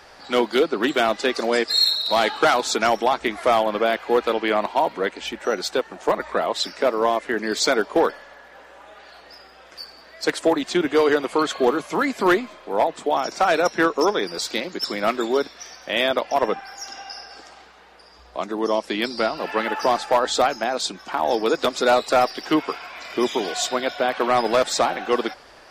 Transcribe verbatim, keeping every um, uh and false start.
No good. The rebound taken away by Krause, and now blocking foul in the backcourt. That'll be on Halbrecht as she tried to step in front of Krause and cut her off here near center court. six forty-two to go here in the first quarter. three three. We're all twi- tied up here early in this game between Underwood and Audubon. Underwood off the inbound. They'll bring it across far side. Madison Powell with it. Dumps it out top to Cooper. Cooper will swing it back around the left side and go to the